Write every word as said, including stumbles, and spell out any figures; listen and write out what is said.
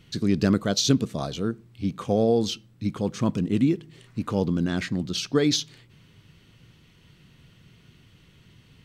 basically a Democrat sympathizer. He calls he called Trump an idiot. He called him a national disgrace.